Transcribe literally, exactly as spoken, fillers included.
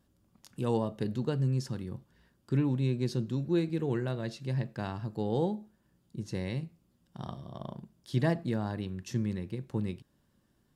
여호와 앞에 누가 능히 서리요? 그를 우리에게서 누구에게로 올라가시게 할까 하고 이제 어, 기랏 여아림 주민에게 보내기.